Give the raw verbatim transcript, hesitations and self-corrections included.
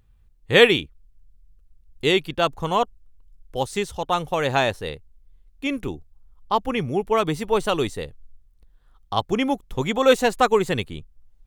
হেৰি! এই কিতাপখনত পঁচিছ শতাংশ ৰেহাই আছে কিন্তু আপুনি মোৰ পৰা বেছি পইচা লৈছে। আপুনি মোক ঠগিবলৈ চেষ্টা কৰিছে নেকি?